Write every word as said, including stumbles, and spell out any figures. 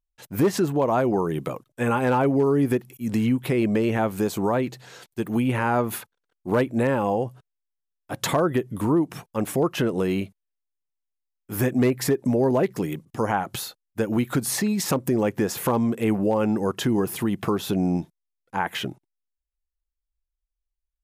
This is what I worry about. And I, and I worry that the U K may have this right, that we have right now a target group, unfortunately, that makes it more likely, perhaps, that we could see something like this from a one or two or three person action.